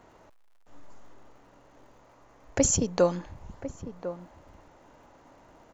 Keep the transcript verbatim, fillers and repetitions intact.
посейдон